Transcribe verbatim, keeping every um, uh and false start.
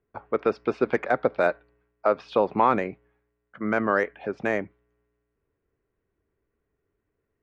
with the specific epithet of Stilsmani commemorate his name.